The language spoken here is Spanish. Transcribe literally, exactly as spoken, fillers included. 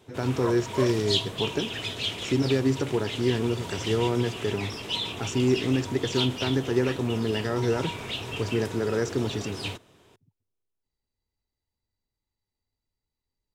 Tanto de este deporte, sí lo había visto por aquí en algunas ocasiones, pero así una explicación tan detallada como me la acabas de dar, pues mira, te lo agradezco muchísimo.